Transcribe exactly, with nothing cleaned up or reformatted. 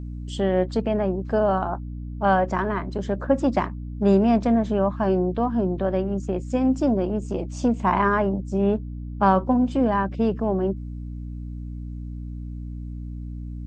是这边的一个呃展览，就是科技展，里面真的是有很多很多的一些先进的一些器材啊，以及呃工具啊，可以给我们